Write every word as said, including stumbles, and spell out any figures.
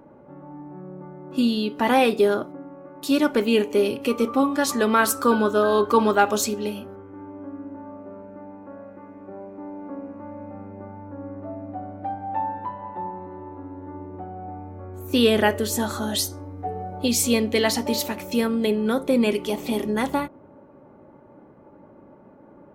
Y para ello, quiero pedirte que te pongas lo más cómodo o cómoda posible. Cierra tus ojos y siente la satisfacción de no tener que hacer nada